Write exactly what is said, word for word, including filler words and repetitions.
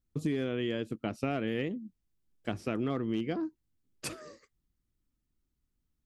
consideraría eso cazar, ¿eh? ¿Cazar una hormiga?